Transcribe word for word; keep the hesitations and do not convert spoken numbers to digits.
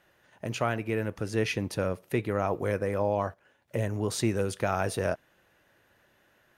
and trying to get in a position to figure out where they are. And we'll see those guys at